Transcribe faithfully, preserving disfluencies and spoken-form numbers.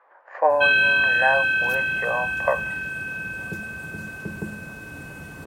fall in love with your purpose.